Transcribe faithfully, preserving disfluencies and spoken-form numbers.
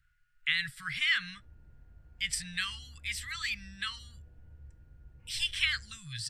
And for him, it's no, it's really no, he can't lose